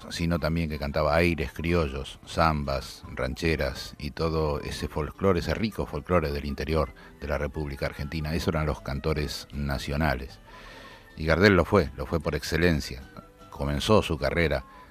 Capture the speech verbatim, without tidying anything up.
sino también que cantaba aires criollos, zambas, rancheras y todo ese folclore, ese rico folclore del interior de la República Argentina. Esos eran los cantores nacionales. Y Gardel lo fue, lo fue por excelencia. Comenzó su carrera